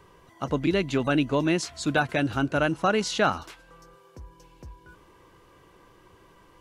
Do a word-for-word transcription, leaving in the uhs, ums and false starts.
Apabila Giovanni Gomez sudahkan hantaran Faris Shah.